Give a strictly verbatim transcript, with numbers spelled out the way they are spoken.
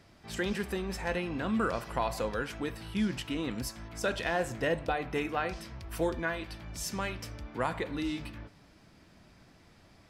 Stranger Things had a number of crossovers with huge games, such as Dead by Daylight, Fortnite, Smite, Rocket League,